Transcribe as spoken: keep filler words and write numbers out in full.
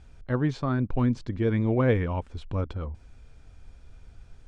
Every sign points to getting away off this plateau.